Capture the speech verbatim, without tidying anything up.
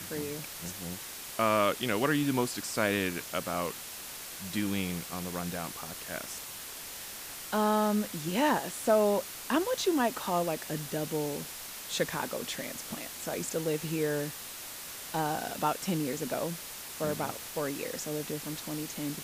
for you. Mm-hmm. Uh, you know, what are you the most excited about doing on the Rundown podcast? Um, yeah, so I'm what you might call like a double Chicago transplant. So I used to live here uh, about ten years ago for mm-hmm. about four years. I lived here from twenty ten to